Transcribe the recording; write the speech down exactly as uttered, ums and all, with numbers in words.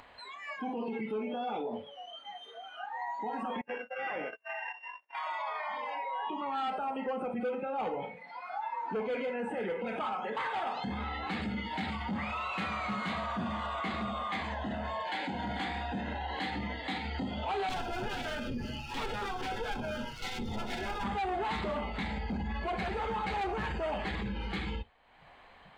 Tú con tu pistolita de agua. Con esa pistolita de agua. Tú me vas a matar a mí con esa pistolita de agua. Lo que viene en serio, prepárate. ¡Mátala! ¡Oye la pendiente! ¡Oye la pendiente! Porque yo no hago un rato. Porque yo no hago un rato.